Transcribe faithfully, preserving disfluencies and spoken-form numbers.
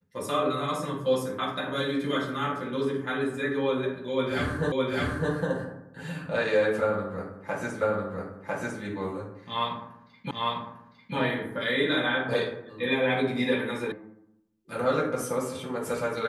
فصار ان انا اصلا فاصل هفتح بقى اليوتيوب عشان اعرف اللغز بيتحل ازاي جوه ال- جوه اللعبه جوه اللعبه. ايوه ايوه، فاهمك فاهم، حاسس فاهمك فاهم، حاسس بيك والله. اه اه. طيب فايه الالعاب، هي ايه الالعاب الجديده اللي نزلت؟ انا هقول لك، بس بس عشان ما انساش، عايز